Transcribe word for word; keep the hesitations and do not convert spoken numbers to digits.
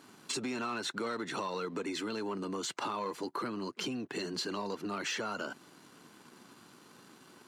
to be an honest garbage hauler, but he's really one of the most powerful criminal kingpins in all of Nar Shaddaa.